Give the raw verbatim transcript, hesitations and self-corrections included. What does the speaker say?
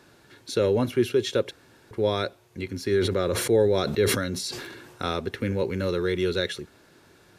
So once we switched up to watt, you can see there's about a four watt difference uh, between what we know the radio is actually.